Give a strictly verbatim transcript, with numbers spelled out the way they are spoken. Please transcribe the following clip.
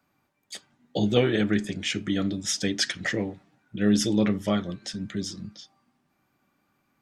Although everything should be under the state's control, there is a lot of violence in prisons.